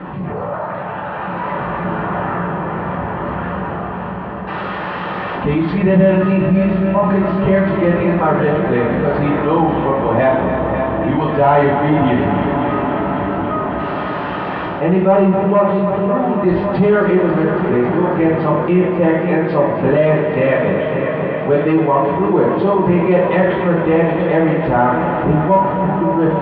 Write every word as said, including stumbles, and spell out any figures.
Can you see that underneath? He's fucking scared to get in my red flare because he knows what will happen. He will die immediately. Anybody who walks through this tear in the red flare will get some impact and some blast damage when they walk through it. So they get extra damage every time they walk through the red flare.